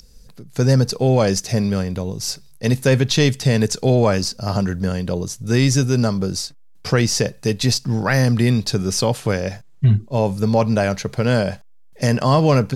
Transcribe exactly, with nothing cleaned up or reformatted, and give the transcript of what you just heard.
For them, it's always ten million dollars. And if they've achieved ten, it's always one hundred million dollars. These are the numbers preset. They're just rammed into the software mm. of the modern day entrepreneur. And I want to